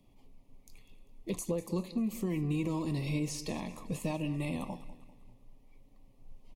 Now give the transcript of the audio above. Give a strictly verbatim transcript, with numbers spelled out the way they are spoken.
It's like looking for a needle in a haystack without a nail.